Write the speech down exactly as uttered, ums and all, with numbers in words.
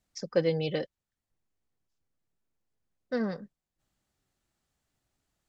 そこで見る。うん。